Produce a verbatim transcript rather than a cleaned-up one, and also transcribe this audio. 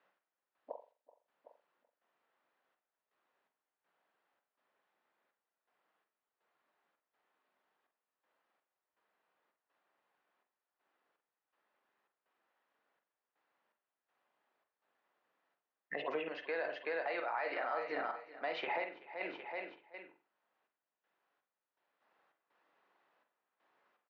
ماشي مفيش مشكلة مشكلة أيوة عادي. أنا قصدي أنا ماشي حلو حلو حلو حلو